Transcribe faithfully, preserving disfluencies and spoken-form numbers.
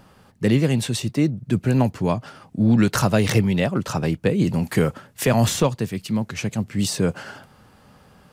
d'aller vers une société de plein emploi où le travail rémunère, le travail paye, et donc euh, faire en sorte effectivement que chacun puisse euh,